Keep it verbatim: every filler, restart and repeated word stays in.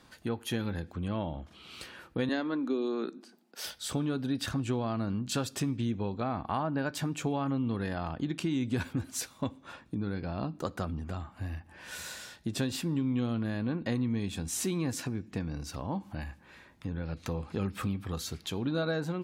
역주행을 했군요. 왜냐하면 그 소녀들이 참 좋아하는 저스틴 비버가 아 내가 참 좋아하는 노래야 이렇게 얘기하면서 이 노래가 떴답니다. 네. 이천십육 년에는 애니메이션 싱에 삽입되면서 네. 이 노래가 또 열풍이 불었었죠. 우리나라에서는